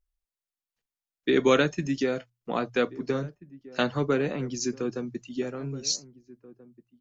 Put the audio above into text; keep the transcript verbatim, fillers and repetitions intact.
به عبارت دیگر، مودب بودن تنها برای انگیزه دادن به دیگران نیست.